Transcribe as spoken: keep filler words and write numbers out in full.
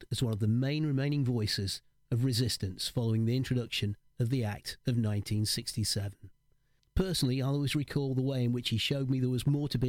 as one of the main remaining voices of resistance following the introduction of the Act of nineteen sixty-seven. Personally, I always recall the way in which he showed me there was more to be